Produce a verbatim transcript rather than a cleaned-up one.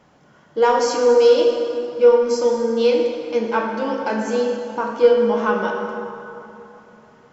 Lau Siew Mei, Yeo Song Nian, and Abdul Aziz Pakkeer Mohamed.